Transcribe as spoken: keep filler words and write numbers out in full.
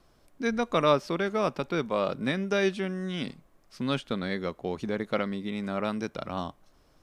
で、だからそれが例えば年代順にその人の絵がこう左から右に並んでたら、